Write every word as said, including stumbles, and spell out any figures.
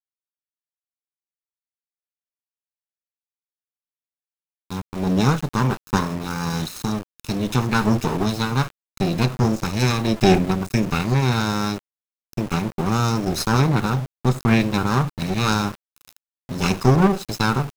Mình nhớ là có một phần là sau hình như trong đa vũ trụ hay sao đó thì Deadpool phải đi tìm ra một phiên bản uh, phiên bản của người sói nào đó, có friend nào đó để uh, giải cứu hay sao đó.